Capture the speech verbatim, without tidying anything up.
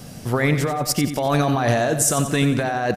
Raindrops keep falling on my head, something that